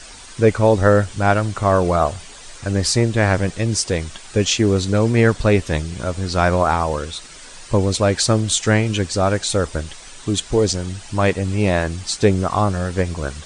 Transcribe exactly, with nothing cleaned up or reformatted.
They called her Madame Carwell, and they seemed to have an instinct that she was no mere plaything of his idle hours, but was like some strange exotic serpent whose poison might in the end sting the honor of England.